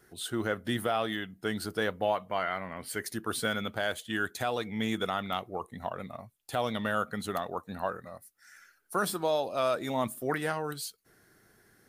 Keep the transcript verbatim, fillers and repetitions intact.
who have devalued things that they have bought by, I don't know, sixty percent in the past year, telling me that I'm not working hard enough, telling Americans they're not working hard enough. First of all, uh, Elon, forty hours,